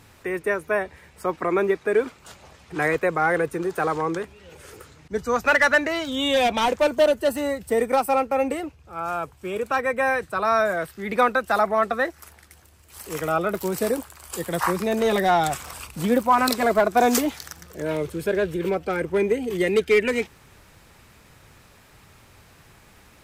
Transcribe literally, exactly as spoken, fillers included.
Taste చేస్తే super ఉందని చెప్తారు. నాకైతే బాగా నచ్చింది, చాలా బాగుంది. మీరు చూస్తున్నారు కదండి, ఈ మామిడిపళ్ళు పేరు వచ్చేసి చెరుకు రసాలు అంటారండి. పేరు తాగాక చాలా స్వీట్గా ఉంటుంది, చాలా బాగుంటుంది. ఇక్కడ ఆల్రెడీ కోసారు, ఇక్కడ కోసినన్ని ఇలాగా జీడి పోవడానికి ఇలా పెడతారండి. చూసారు కదా జీడి మొత్తం ఆరిపోయింది. ఇవన్నీ కేట్లోకి